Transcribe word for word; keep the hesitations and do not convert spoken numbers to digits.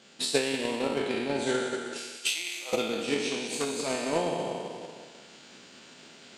saying, O Nebuchadnezzar, chief of the magicians, since I know